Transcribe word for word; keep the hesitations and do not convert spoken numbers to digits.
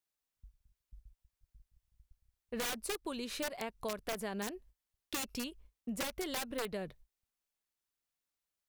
রাজ্য পুলিশের এক কর্তা জানান, কেটি, জ্যাতে ল্যাব্রেডর